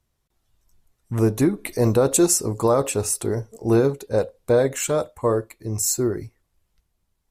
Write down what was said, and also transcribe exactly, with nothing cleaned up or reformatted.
The Duke and Duchess of Gloucester lived at Bagshot Park in Surrey.